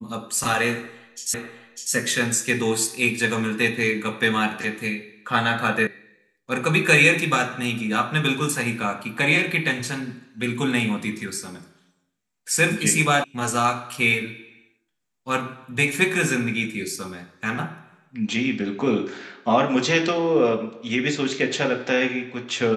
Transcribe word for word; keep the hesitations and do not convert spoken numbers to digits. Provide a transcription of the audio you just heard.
अब सारे सेक्शंस के दोस्त एक जगह मिलते थे, गप्पे मारते थे, खाना खाते थे, और कभी करियर की बात नहीं की। आपने बिल्कुल सही कहा कि करियर की टेंशन बिल्कुल नहीं होती थी उस समय। सिर्फ जी इसी बात, मजाक, खेल और बेफिक्र जिंदगी थी उस समय, है ना? जी बिल्कुल। और मुझे तो अ, ये भी सोच के अच्छा लगता है कि कुछ